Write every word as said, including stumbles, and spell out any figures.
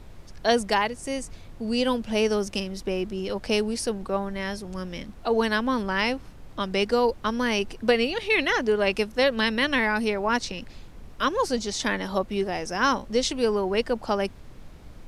Us goddesses, we don't play those games, baby. Okay, we some grown ass women. When I'm on live on Bigo, I'm like, but you're here now, dude. Like, if they're, my men are out here watching, I'm also just trying to help you guys out. This should be a little wake up call. Like,